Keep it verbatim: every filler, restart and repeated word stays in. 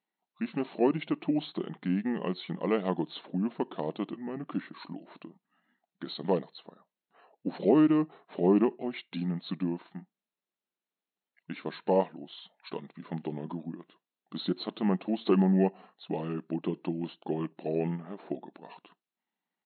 rief mir freudig der Toaster entgegen, als ich in aller Herrgottsfrühe verkatert in meine Küche schlurfte. Gestern Weihnachtsfeier. O Freude, Freude, euch dienen zu dürfen. Ich war sprachlos, stand wie vom Donner gerührt. Bis jetzt hatte mein Toaster immer nur zwei Buttertoast goldbraun hervorgebracht.